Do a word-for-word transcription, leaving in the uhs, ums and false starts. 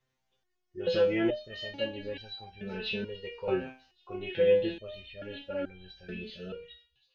Los aviones presentan diversas configuraciones de cola, con diferentes posiciones para los estabilizadores.